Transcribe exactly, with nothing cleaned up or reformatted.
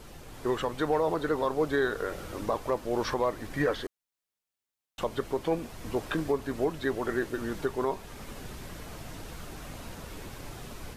এবং সবচেয়ে বড় আমার যেটা গর্ব যে বাঁকুড়া পৌরসভার ইতিহাসে সবচেয়ে প্রথম দক্ষিণপন্থী ভোট, যে ভোটের বিরুদ্ধে কোনো